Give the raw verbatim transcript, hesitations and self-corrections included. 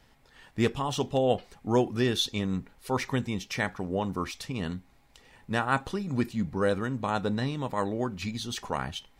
The Apostle Paul wrote this in First Corinthians chapter one, verse ten. Now I plead with you, brethren, by the name of our Lord Jesus Christ,